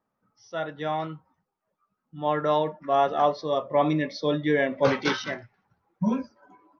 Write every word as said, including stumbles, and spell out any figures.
Sir John Mordaunt was also a prominent soldier and politician.